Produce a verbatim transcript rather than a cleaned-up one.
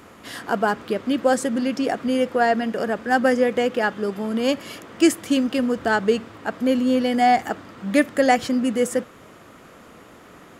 अब आपकी अपनी पॉसिबिलिटी, अपनी रिक्वायरमेंट और अपना बजट है कि आप लोगों ने किस थीम के मुताबिक अपने लिए लेना है। अब गिफ्ट कलेक्शन भी दे सकते